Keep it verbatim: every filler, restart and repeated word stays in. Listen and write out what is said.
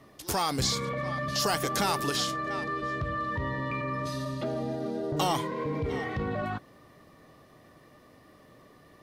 Promise, track accomplished. Uh.